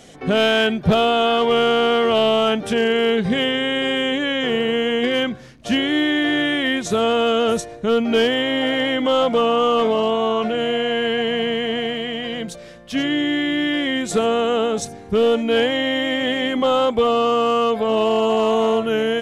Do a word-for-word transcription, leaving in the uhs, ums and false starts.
and power unto him. Jesus, the name above all names. Jesus, the name above all names.